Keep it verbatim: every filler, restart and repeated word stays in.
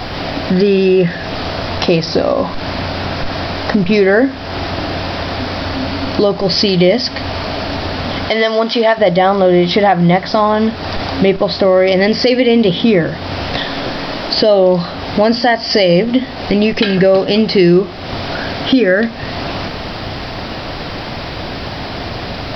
the queso. Computer, local C disk, and then once you have that downloaded, it should have Nexon, MapleStory, and then save it into here. So once that's saved, then you can go into here